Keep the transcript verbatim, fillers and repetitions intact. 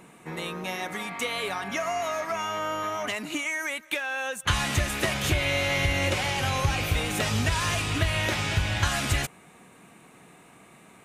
Every day on your own, and here it goes. I'm just a kid and life is a nightmare. I'm just